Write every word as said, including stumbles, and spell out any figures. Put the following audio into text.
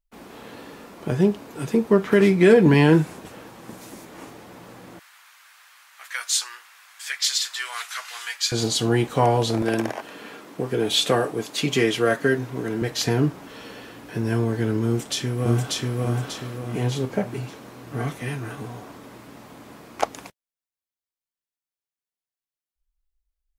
I think I think we're pretty good, man. I've got some fixes to do on a couple of mixes and some recalls, and then we're going to start with T J's record. We're going to mix him, and then we're going to move to uh, to uh, to uh, Angelo Pepe, rock and roll.